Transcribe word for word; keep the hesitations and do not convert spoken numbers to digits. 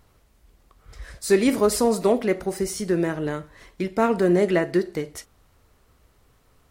Ce livre recense donc les prophéties de Merlin. Il parle d'un aigle à deux têtes.